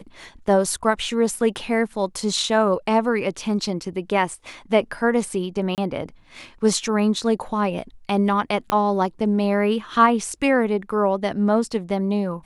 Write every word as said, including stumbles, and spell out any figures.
though scrupulously careful to show every attention to the guests that courtesy demanded, was strangely quiet and not at all like the merry, high-spirited girl that most of them knew.